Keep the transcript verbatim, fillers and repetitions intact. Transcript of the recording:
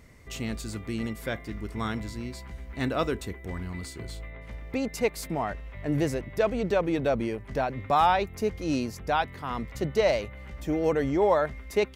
chances of being infected with Lyme disease and other tick-borne illnesses. Be tick smart and visit w w w dot buy tick ease dot com today to order your tick